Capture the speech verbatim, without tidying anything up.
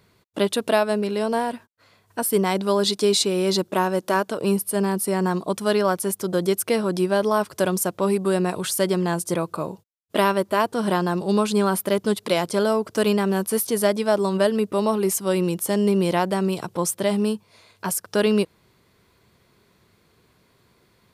Prečo práve Milionár? Asi najdôležitejšie je, že práve táto inscenácia nám otvorila cestu do detského divadla, v ktorom sa pohybujeme už sedemnásť rokov. Práve táto hra nám umožnila stretnúť priateľov, ktorí nám na ceste za divadlom veľmi pomohli svojimi cennými radami a postrehmi a s ktorými